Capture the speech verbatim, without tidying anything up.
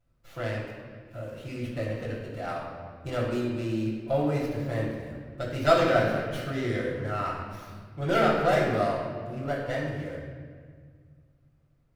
Frank a huge benefit of the doubt. You know, we, we always defend him. But these other guys like Trier, Knox, when they're not playing well, we let them hear.